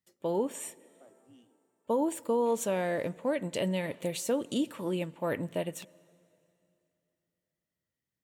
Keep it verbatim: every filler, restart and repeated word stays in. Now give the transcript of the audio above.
both both goals are important, and they're they're so equally important that it's